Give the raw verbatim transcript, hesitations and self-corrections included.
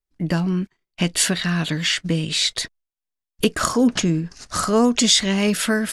dan het verradersbeest. Ik groet u, grote schrijver